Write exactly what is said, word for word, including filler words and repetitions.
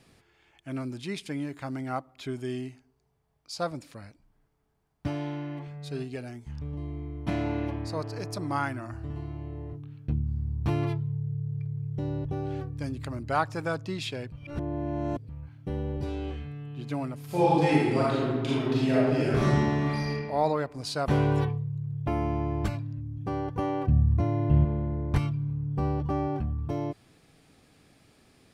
And on the G string, you're coming up to the seventh fret. So you're getting, so it's, it's a minor. Then you're coming back to that D shape. You're doing a full D, like you would do a D up here, all the way up on the seventh.